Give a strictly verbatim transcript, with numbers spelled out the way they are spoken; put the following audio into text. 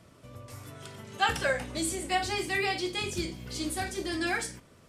Doctor, Missus Berger is very agitated. She insulted the nurse.